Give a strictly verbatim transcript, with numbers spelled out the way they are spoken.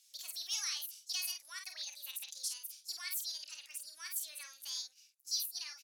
because we realize he doesn't want the weight of these expectations. He wants to be an independent person. He wants to do his own thing. He's, you know,